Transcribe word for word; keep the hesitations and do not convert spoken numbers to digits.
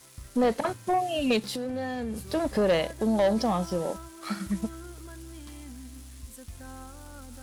근데 땅콩이 주는 좀 그래. 뭔가 엄청 아쉬워.